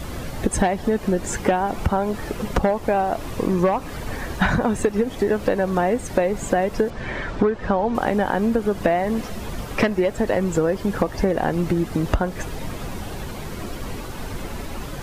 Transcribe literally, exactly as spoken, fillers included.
bezeichnet mit Ska, Punk, Polka, Rock. Außerdem steht auf deiner MySpace-Seite, wohl kaum eine andere Band kann derzeit einen solchen Cocktail anbieten. Punk